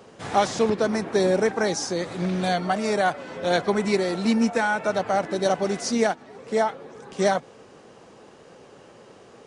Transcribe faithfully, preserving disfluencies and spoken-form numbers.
Assolutamente represse in maniera eh, come dire, limitata da parte della polizia che ha, che ha